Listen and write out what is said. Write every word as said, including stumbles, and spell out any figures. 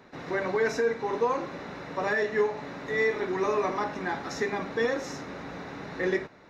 Bueno, voy a hacer el cordón. Para ello he regulado la máquina a cien amperes. El